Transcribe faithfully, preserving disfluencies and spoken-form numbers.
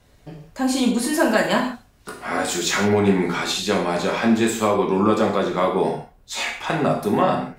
당신이 무슨 상관이야? 아주 장모님 가시자마자 한재수하고 롤러장까지 가고 살판 났더만.